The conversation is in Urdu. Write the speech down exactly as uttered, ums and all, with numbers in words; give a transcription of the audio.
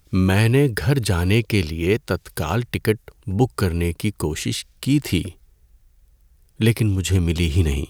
میں نے گھر جانے کے لیے تتکال ٹکٹ بک کرنے کی کوشش کی تھی لیکن مجھے ملی ہی نہیں۔